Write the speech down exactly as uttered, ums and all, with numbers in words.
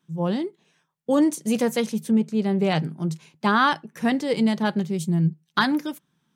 wollen und sie tatsächlich zu Mitgliedern werden. Und da könnte in der Tat natürlich ein Angriff